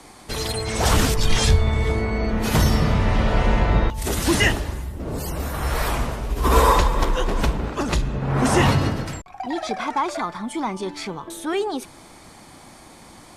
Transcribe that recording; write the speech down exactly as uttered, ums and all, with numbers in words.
不信！不信！你只派白小棠去拦截赤王，所以你才。